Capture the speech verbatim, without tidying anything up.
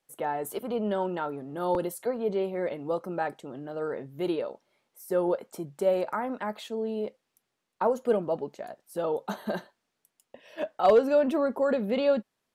Guys, if you didn't know, now you know. It is GurkyAJ here, and welcome back to another video. So today I'm actually I was put on bubble chat, so I was going to record a video